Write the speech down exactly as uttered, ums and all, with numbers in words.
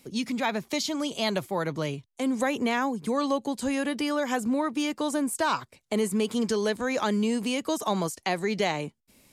you can drive efficiently and affordably. And right now, your local Toyota dealer has more vehicles in stock and is making delivery on new vehicles almost every day.